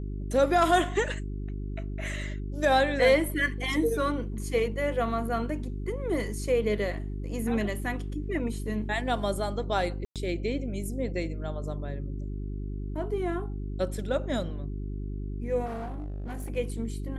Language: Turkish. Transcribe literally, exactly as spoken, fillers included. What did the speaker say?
Tabii harbiden. E sen en son şeyde Ramazan'da gittin mi şeylere İzmir'e? Sanki gitmemiştin. Ben Ramazan'da bay şeydeydim, İzmir'deydim Ramazan bayramında. Hadi ya. Hatırlamıyor musun? Yo, nasıl geçmiştin?